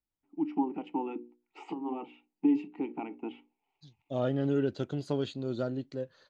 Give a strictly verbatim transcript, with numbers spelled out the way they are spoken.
Uçmalı kaçmalı stun'ı var. Değişik bir karakter. Aynen öyle. Takım savaşında özellikle